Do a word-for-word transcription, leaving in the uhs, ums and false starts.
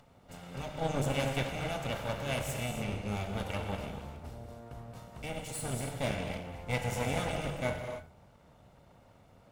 На полной зарядке аккумулятора хватает в среднем на год работы. пять часов зеркальные. Это заявлено как